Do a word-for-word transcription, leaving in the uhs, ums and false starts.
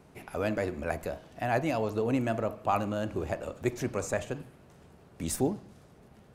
I went back to Malacca, and I think I was the only member of parliament who had a victory procession, peaceful,